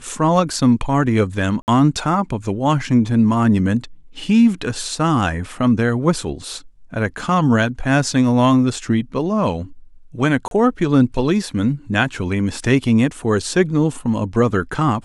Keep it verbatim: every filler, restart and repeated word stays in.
frolicsome party of them on top of the Washington Monument heaved a sigh from their whistles at a comrade passing along the street below, when a corpulent policeman, naturally mistaking it for a signal from a brother cop,